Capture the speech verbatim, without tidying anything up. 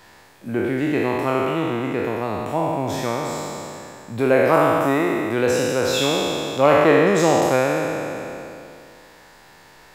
Le public est en train, l'opinion publique est en train de prendre conscience de la gravité de la situation dans laquelle nous entraîne